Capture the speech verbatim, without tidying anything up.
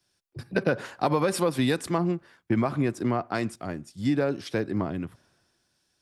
Aber weißt du, was wir jetzt machen? Wir machen jetzt immer eins eins. Jeder stellt immer eine Frage.